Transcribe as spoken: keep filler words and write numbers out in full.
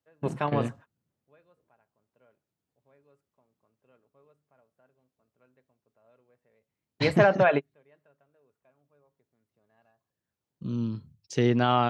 Entonces buscamos Ok. juegos para control, o juegos con control, o juegos para usar con control de computador U S B. Y esa era toda la historia tratando de buscar un juego que funcionara. Mm, sí, no,